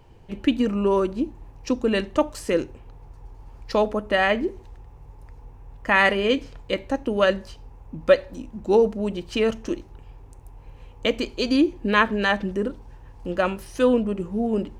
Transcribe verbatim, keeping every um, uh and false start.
pijirlooji cukalel toksel copotaji kareji e tatuwalji baɗɗi goobuji ceertuɗi ete eɗi naat naat ndir ngam fewndude hunde